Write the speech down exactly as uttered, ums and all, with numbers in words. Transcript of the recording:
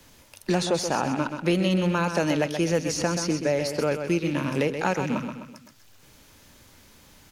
La sua salma venne inumata nella chiesa di San Silvestro al Quirinale a Roma.